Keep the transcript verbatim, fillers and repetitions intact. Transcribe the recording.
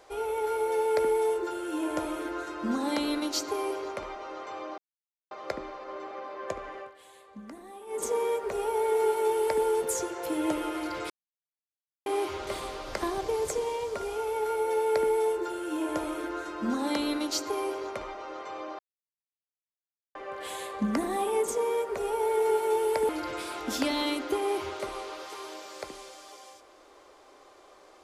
Мои мечты наедине теперь. Объединение. Мои мечты наедине. Я и ты.